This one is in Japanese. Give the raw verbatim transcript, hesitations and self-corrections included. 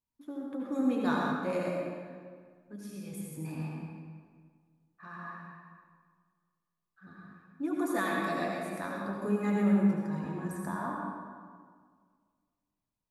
すると風味があって、美味しいですね。はい。ようこさんいかがですか？お得意な料理とかありますか？